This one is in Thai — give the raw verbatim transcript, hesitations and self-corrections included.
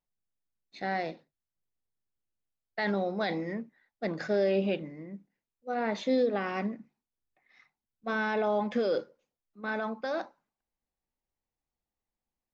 ใช่แต่หนูเหมือนเหมือนเคยเห็นว่าชื่อร้านมาลองเถอะมาลองเตอะ